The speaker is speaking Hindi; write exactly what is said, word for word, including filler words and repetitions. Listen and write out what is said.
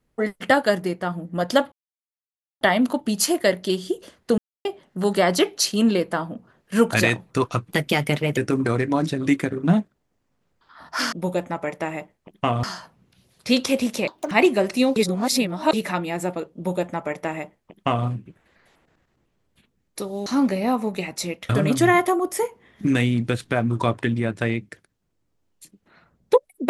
उल्टा कर देता हूँ, मतलब टाइम को पीछे करके ही तुम्हें वो गैजेट छीन लेता हूँ। रुक अरे जाओ। तो अब तक क्या कर रहे थे तुम? डोरेमोन जल्दी करो ना। भुगतना पड़ता है। हाँ। ठीक है ठीक है, तुम्हारी गलतियों के मुझे ही खामियाजा भ- भुगतना पड़ता है। हाँ। तो हाँ, गया वो गैजेट तो नहीं हाँ, चुराया था मुझसे। नहीं बस बैम्बू कॉप्टर लिया था एक। तुम